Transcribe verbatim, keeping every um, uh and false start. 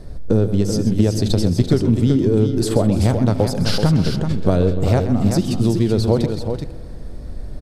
Wie, jetzt, wie hat sich das entwickelt und wie äh, ist vor allen Dingen Herten daraus entstanden? Weil Herten an sich, so wie wir es heute